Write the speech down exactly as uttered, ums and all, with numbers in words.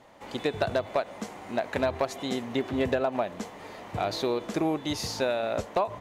kita tak dapat nak kenal pasti dia punya dalaman. uh, So through this uh, talk,